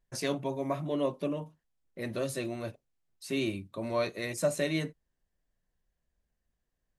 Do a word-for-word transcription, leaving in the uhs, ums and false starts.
hacía un poco más monótono. Entonces, según, es- sí, como esa serie